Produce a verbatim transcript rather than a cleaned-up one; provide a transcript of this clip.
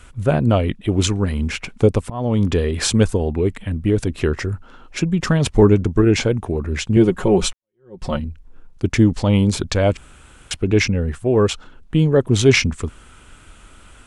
That night, it was arranged that the following day Smith Oldwick and Bertha Kircher should be transported to British headquarters near the coast by aeroplane, the two planes attached to the expeditionary force being requisitioned for